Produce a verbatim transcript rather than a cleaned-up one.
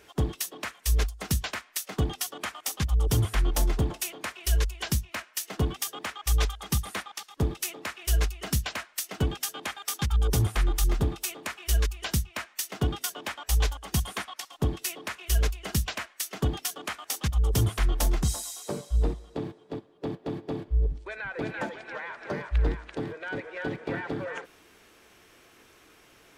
We're not against rappers. We're not against rappers.